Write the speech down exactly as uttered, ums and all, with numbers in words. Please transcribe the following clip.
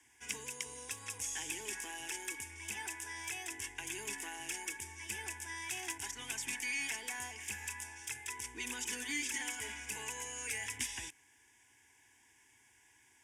Ayo pareu, ayo pareu. As long as we dey alive, we must do this now. Oh yeah.